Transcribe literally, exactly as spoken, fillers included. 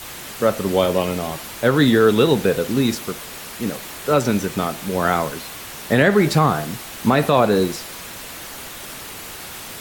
Breath of the Wild on and off. Every year, a little bit, at least, for, you know, dozens, if not more hours. And every time, my thought is,